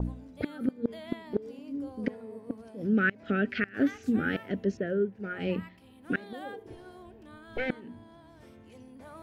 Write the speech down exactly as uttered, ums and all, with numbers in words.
my podcasts, my episodes, my my